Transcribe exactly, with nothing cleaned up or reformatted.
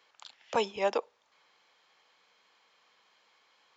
поеду